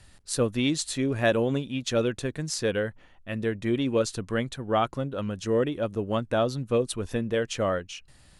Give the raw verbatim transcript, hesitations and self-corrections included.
So these two had only each other to consider, and their duty was to bring to Rockland a majority of the one thousand votes within their charge.